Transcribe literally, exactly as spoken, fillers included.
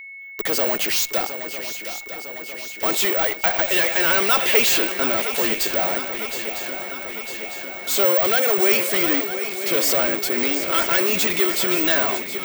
Because I want your stuff. Once you, I, I, I, and I'm not patient enough for you to die. So I'm not going to wait for you to, to assign it to me. I, I need you to give it to me now.